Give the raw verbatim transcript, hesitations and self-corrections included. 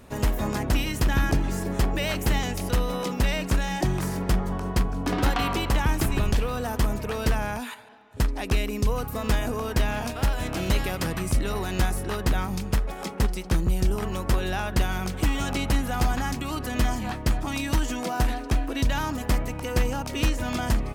From a distance, make sense, so make sense. Body be dancing, controller, controller. I get in both for my holder. Make your body slow when I slow down. Put it on the low, no go loud down. You know the things I wanna do tonight, unusual. Put it down, make I take away your peace of mind.